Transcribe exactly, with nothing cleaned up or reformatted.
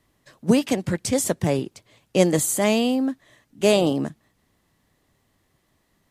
We can participate in the same game